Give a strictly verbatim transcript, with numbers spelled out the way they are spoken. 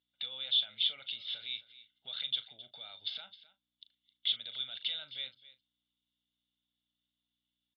תיאוריה שהמשעול הקיסרי הוא אכן ג'קורוקו הארוסה. כשמדברים על קלנבד,